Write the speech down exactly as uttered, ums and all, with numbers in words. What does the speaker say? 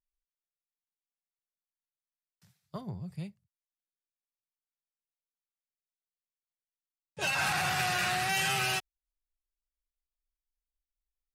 Oh, okay.